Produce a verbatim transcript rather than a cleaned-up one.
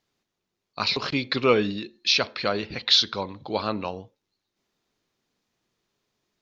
Allwch chi greu siapiau hecsagon gwahanol.